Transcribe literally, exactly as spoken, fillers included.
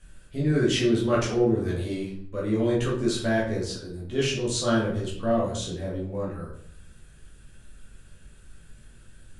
He knew that she was much older than he, but he only took this fact as an additional sign of his prowess in having won her.